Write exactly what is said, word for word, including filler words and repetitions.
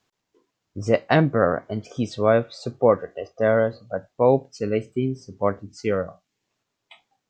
The emperor and his wife supported Asteres, but Pope Celestine supported Cyril.